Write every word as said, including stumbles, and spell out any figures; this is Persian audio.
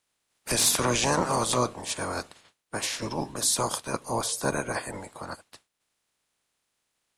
استروژن آزاد میشود و شروع به ساخت آستر رحم میکند.